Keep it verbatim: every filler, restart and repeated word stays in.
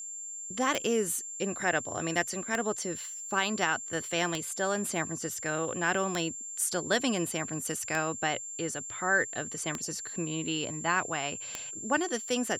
that is incredible. I mean, that's incredible to find out the family's still in San Francisco, not only still living in San Francisco, but is a part of the San Francisco community in that way. One of the things that